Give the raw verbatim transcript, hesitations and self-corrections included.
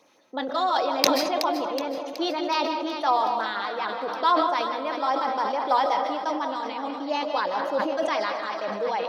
มันก็ยังไง คือไม่ใช่ความผิดพี่แน่ พี่แน่ ๆ ที่พี่จองมาอย่างถูกต้อง จ่ายเงินเรียบร้อย ตัดบัตรเรียบร้อย แต่พี่ต้องมานอนในห้องที่แย่กว่า แล้วคือพี่ก็จ่ายราคาเต็มด้วย